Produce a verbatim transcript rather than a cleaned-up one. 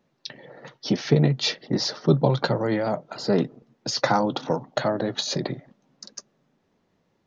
He finished his football career as a scout for Cardiff City.